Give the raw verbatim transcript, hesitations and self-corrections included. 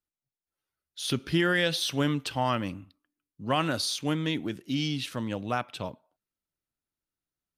Superior swim timing. Run a swim meet with ease from your laptop.